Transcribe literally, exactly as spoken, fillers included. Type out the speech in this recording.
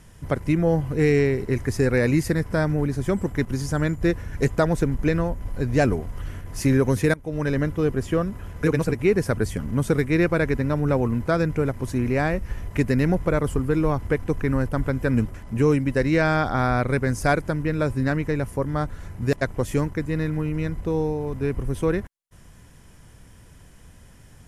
Partimos eh, el que se realice en esta movilización porque precisamente estamos en pleno eh, diálogo. Si lo consideran como un elemento de presión, creo que no se requiere esa presión, no se requiere para que tengamos la voluntad dentro de las posibilidades que tenemos para resolver los aspectos que nos están planteando. Yo invitaría a repensar también las dinámicas y las formas de actuación que tiene el movimiento de profesores.